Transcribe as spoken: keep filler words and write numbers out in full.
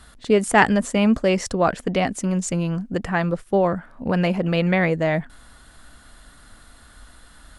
She had sat in the same place to watch the dancing and singing the time before, when they had made merry there.